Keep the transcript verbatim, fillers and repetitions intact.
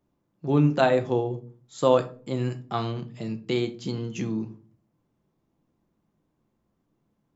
Woon Tai Ho, Saw Ean Ang and Tay Chin Joo